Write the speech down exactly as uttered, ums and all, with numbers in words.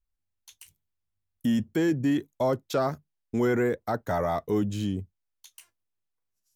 Ite dị ọcha nwere akara ojii.